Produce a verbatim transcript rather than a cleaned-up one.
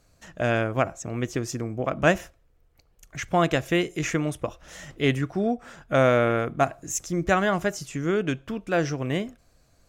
Euh, voilà, c'est mon métier aussi. Donc bon, bref, je prends un café et je fais mon sport. Et du coup, euh, bah, ce qui me permet en fait, si tu veux, de toute la journée